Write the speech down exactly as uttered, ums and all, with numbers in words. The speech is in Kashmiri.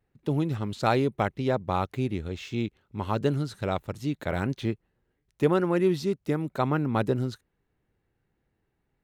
تُہنٛدۍ ہمسایہِ پٹہٕ یا باقٕے رہٲئشی مہادن ہٕنٛز خلاف ورزی کران چھِ، تِمن ؤنِو زِ تِم کمَن مدن ہٕنٛز